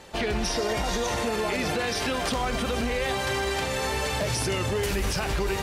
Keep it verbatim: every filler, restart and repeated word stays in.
Is there still time for them here? Exeter really tackled it.